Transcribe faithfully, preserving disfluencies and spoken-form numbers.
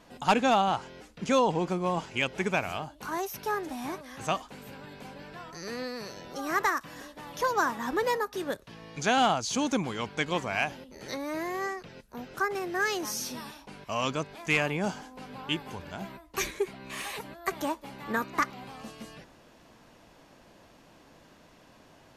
はるか、今日放課後やってくだろ。アイスキャンデー？そう。うーん、やだ。今日はラムネの気分。じゃあ商店も寄ってこうぜ。えー、お金ないし。おごってやるよ。一本な。オッケー、乗った。